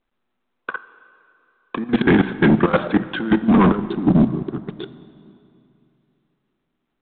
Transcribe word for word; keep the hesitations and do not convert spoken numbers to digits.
Dies ist in Plastiktüten oder Tuben verpackt.